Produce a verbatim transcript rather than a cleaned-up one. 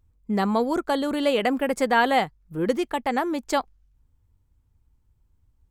நம்ம ஊர் கல்லூரில இடம் கிடைச்சதால விடுதி கட்டணம் மிச்சம்.